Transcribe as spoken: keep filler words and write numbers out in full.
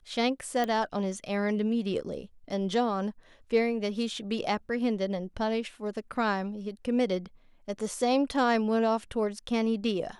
Shank set out on his errand immediately, and John, fearing that he should be apprehended and punished for the crime he had committed, at the same time went off towards Canidea.